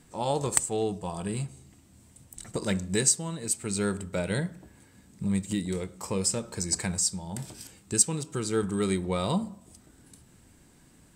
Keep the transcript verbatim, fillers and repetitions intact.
all the full body, but like this one is preserved better. Let me get you a close-up because he's kind of small. This one is preserved really well.